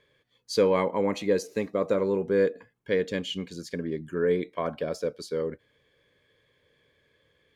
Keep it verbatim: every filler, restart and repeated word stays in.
So I, I want you guys to think about that a little bit, pay attention, because it's going to be a great podcast episode.